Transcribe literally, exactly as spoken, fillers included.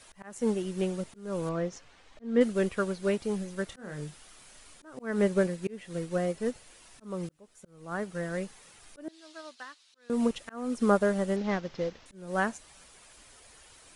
passing the evening with the Milroys, and Midwinter was waiting his return. Not where Midwinter usually waited, among the books in the library, but in the little back room which Alan's mother had inhabited in the last